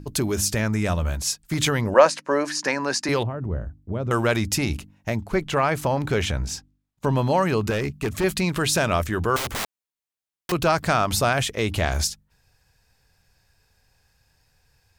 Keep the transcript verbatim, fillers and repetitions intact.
to withstand the elements, featuring rust-proof stainless steel hardware, weather-ready teak, and quick-dry foam cushions. For Memorial Day, get fifteen percent off your Burrow dot com slash ACAST.